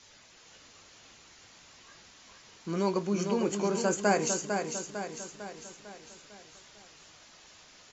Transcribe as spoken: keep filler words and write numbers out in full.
много будешь думать скоро состаришься